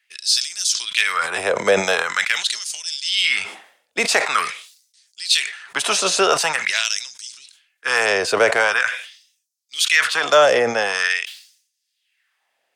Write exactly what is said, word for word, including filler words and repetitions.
Selinas udgave af det her, men øh, man kan måske med fordel lige, lige tjekke den ud. Lige tjekke. Hvis du så sidder og tænker, jeg har da ikke nogen bibel, øh, så hvad gør jeg der? Nu skal jeg fortælle dig en, øh,